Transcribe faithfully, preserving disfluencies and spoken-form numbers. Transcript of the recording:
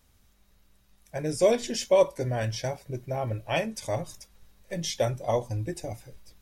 Eine solche Sportgemeinschaft mit Namen Eintracht entstand auch in Bitterfeld.